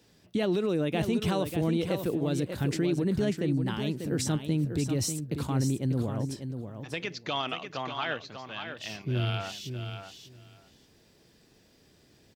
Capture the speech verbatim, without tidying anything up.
Yeah, literally. Like, yeah, I think California, like, I think California, if it was a country, was wouldn't it be like the ninth like the or something or biggest something economy in the world? In the world. I think it's gone, think it's gone, gone higher since gone then. Higher. And, uh, uh,